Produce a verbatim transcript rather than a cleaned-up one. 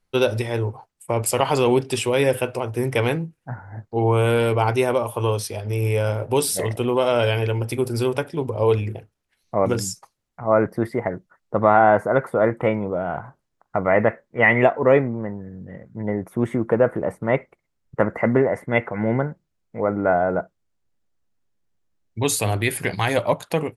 لا دي حلوة، فبصراحة زودت شوية، خدت واحدتين كمان. وبعديها بقى خلاص يعني، آه، بص قلت له بقى يعني لما تيجوا تنزلوا تاكلوا بقى قول لي يعني. هو ال- بس. هو السوشي حلو. طب هسألك سؤال تاني بقى، هبعدك يعني لا قريب من من السوشي وكده في الأسماك. أنت بتحب الأسماك عموما ولا لا؟ بص انا بيفرق معايا اكتر